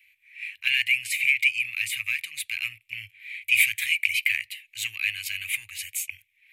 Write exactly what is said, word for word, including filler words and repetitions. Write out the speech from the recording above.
Allerdings fehlte ihm als Verwaltungsbeamten die Verträglichkeit so einer seiner Vorgesetzten.